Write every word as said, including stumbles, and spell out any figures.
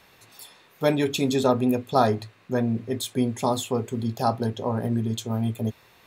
when your changes are being applied, when it's being transferred to the tablet or emulator or any kind of